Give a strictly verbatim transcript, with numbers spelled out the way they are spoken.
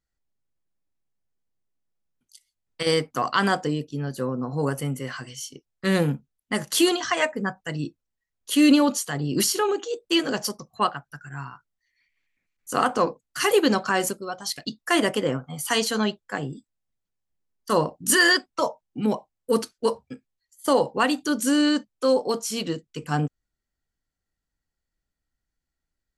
えーっと、アナと雪の女王の方が全然激しい。うん。なんか急に速くなったり、急に落ちたり、後ろ向きっていうのがちょっと怖かったから、そう、あと、カリブの海賊は確かいっかいだけだよね。最初のいっかい。そう、ずーっと、もう、お、お、そう、割とずーっと落ちるって感じ。